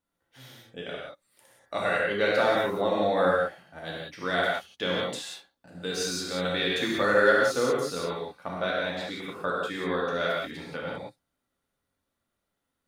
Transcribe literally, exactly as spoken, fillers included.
Yeah. All right, we've got time for one more uh, draft don't. This is going to be a two-parter episode, so come back next week for part two of our draft do's and don'ts.